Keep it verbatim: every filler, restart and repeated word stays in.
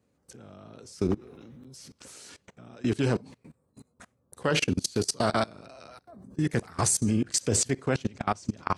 uh, so uh, if you have questions, just uh, you can ask me specific questions. You can ask me